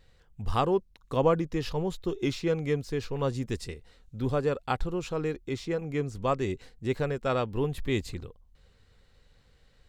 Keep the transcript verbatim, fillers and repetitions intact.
ভারত কবাডিতে সমস্ত এশিয়ান গেমসে সোনা জিতেছে, দুহাজার আঠারো সালের এশিয়ান গেমস বাদে, যেখানে তারা ব্রোঞ্জ পেয়েছিল।